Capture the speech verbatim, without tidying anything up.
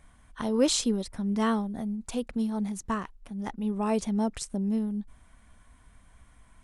I wish he would come down and take me on his back and let me ride him up to the moon.